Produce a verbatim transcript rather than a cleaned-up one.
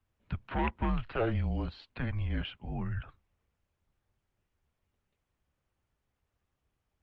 The purple tie was ten years old.